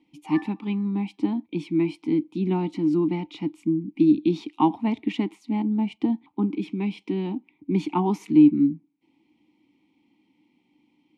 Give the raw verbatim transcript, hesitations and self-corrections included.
ich Zeit verbringen möchte. Ich möchte die Leute so wertschätzen, wie ich auch wertgeschätzt werden möchte. Und ich möchte mich ausleben.